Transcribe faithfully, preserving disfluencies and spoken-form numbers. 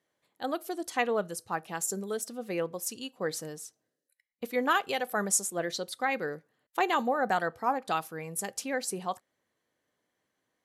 And look for the title of this podcast in the list of available C E courses. If you're not yet a Pharmacist Letter subscriber, find out more about our product offerings at T R C Health.